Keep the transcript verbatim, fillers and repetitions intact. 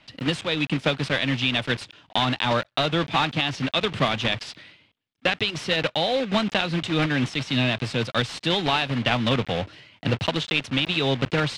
In this way, we can focus our energy and efforts on our other podcasts and other projects. That being said, all one thousand two hundred sixty-nine episodes are still live and downloadable, and the published dates may be old, but there are